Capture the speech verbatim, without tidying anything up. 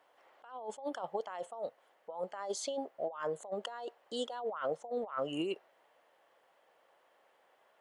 八號風球好大風，黃大仙環鳳街依家橫風橫雨。